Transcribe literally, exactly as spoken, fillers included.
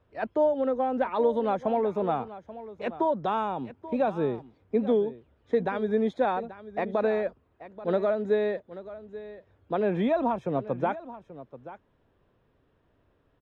এত মনে করেন যে আলোচনা সমালোচনা, এত দাম, ঠিক আছে, কিন্তু সেই দামি জিনিসটা একবারে মনে করেন যে মনে করেন যে মানে রিয়েল ভার্সন, অর্থাৎ যাক